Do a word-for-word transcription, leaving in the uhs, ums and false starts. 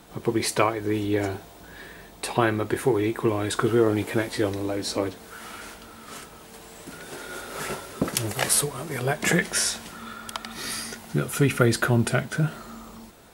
I probably started the uh, timer before we equalised because we were only connected on the low side. I've got to sort out the electrics. We've got a three-phase contactor.